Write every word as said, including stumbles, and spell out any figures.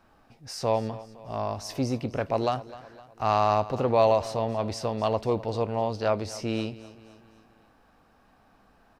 som uh, z fyziky prepadla a potrebovala som, aby som mala tvoju pozornosť a aby si